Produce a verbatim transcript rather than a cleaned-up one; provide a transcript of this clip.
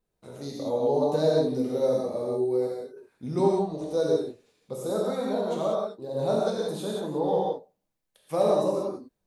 خفيف او نوع تاني من الراب او لون مختلف. بس هي الفكره ان انا مش عارف يعني هل ده انت شايف ان هو فعلا ظابط